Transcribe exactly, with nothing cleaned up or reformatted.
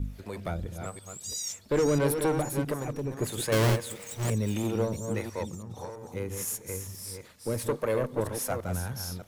muy padres, ¿no? Pero bueno, esto es básicamente lo que sucede en el libro de Job, ¿no? Es, es puesto a prueba por Satanás